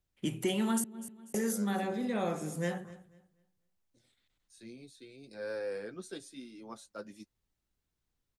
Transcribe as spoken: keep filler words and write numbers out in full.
E tem umas coisas maravilhosas, né? Sim, sim. É, eu não sei se uma cidade vizinha